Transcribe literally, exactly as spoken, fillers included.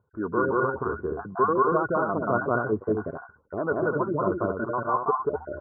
Your Burrow purchase at burrow dot com slash H H S. And a twenty-five percent off.